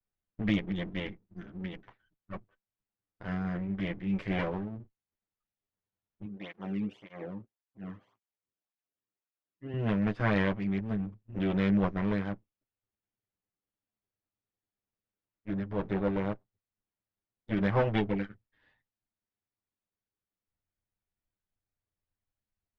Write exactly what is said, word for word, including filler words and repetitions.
บีบบีบบีบบีบครับอ่าบีบยิ่งเขียวยิ่งบีบมันยิ่งเขียวเนาะอืมยังไม่ใช่ครับอีกนิดหนึ่งอยู่ในหมวดนั้นเลยครับอยู่ในหมวดเดียวกันเลยครับอยู่ในห้องเดียวกันเลยครับ